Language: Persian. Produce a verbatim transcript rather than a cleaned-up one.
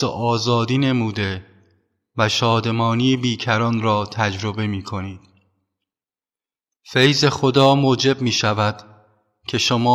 تو آزادی نموده و شادمانی بیکران را تجربه می کنید. فیض خدا موجب می شود که شما